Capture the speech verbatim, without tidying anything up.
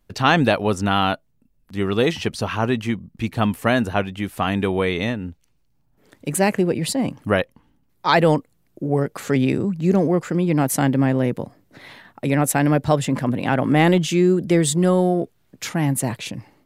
time that was not your relationship. So how did you become friends? How did you find a way in? Exactly what you're saying. Right. I don't work for you. You don't work for me. You're not signed to my label. You're not signed to my publishing company. I don't manage you. There's no transaction.